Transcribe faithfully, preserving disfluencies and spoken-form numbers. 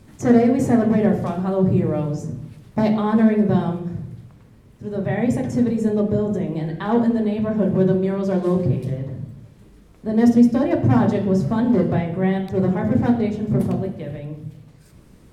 Today we celebrate our Front Hollow heroes by honoring them through the various activities in the building and out in the neighborhood where the murals are located. The Nuestra Historia project was funded by a grant through the Hartford Foundation for Public Giving